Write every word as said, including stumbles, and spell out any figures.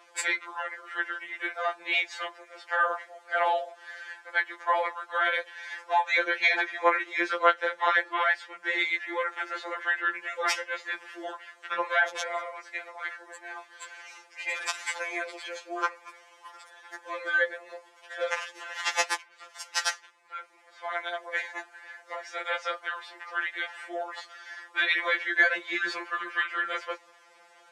Take the running refrigerator, you do not need something this powerful at all. I bet you'll probably regret it. On the other hand, if you wanted to use it like that, my advice would be, if you want to put this on the refrigerator to do like I just did before, put them that way. I was getting away from it now. Can't stand with just one, one magnet. Fine that way. Like I said, that's up there with some pretty good force. But anyway, if you're going to use them for the refrigerator, that's what